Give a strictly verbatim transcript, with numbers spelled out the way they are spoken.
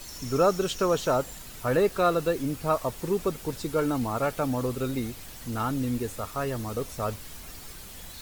ದುರಾದೃಷ್ಟವಶಾತ್ ಹಳೆ ಕಾಲದ ಇಂಥ ಅಪರೂಪದ ಕುರ್ಚಿಗಳನ್ನ ಮಾರಾಟ ಮಾಡೋದ್ರಲ್ಲಿ ನಾನ್ ನಿಮ್ಗೆ ಸಹಾಯ ಮಾಡೋಕ್ ಸಾಧ್ಯ